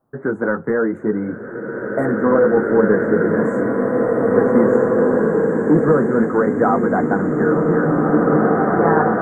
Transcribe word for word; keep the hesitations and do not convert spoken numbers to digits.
characters that are very shitty and enjoyable for their shittiness. Because he's, he's really doing a great job with that kind of material here. Yeah.